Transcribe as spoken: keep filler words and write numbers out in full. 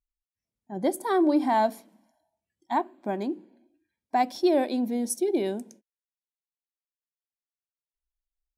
Now this time we have app running. Back here in Visual Studio,